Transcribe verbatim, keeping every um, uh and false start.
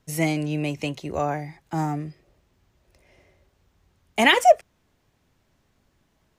than you may think you are. Um, and I did